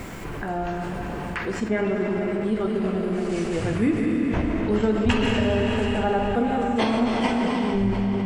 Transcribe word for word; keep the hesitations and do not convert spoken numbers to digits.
Euh, aussi bien dans le domaine des livres que dans le domaine des revues. Aujourd'hui, euh, ce sera la première fois